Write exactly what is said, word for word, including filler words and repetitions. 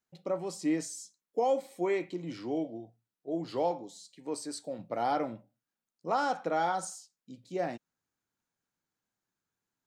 para vocês, qual foi aquele jogo ou jogos que vocês compraram lá atrás e que ainda